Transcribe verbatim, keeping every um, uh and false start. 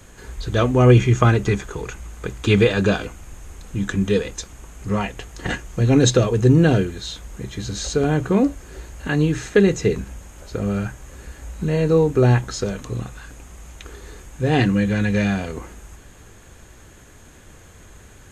So don't worry if you find it difficult, but give it a go. You can do it. Right, we're going to start with the nose, which is a circle, and you fill it in. So a little black circle like that. Then we're going to go